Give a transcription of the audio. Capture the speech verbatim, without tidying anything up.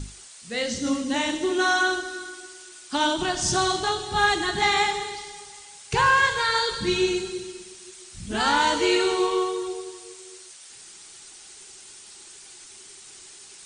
Ves l'Onèndola, el bressol del Penedès, Canal vint, Ràdio